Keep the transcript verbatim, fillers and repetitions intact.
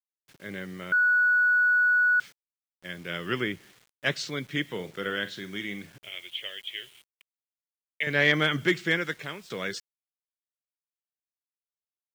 and I'm, uh, and uh, really excellent people that are actually leading uh, the charge here. And I am I'm a big fan of the council. I